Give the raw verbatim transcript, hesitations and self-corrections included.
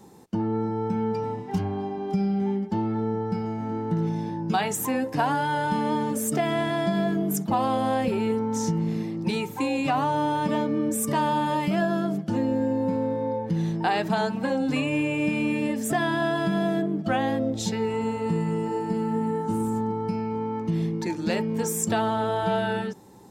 My sukkah stands quiet 'neath the autumn sky of blue. I've hung the leaves and branches to let the stars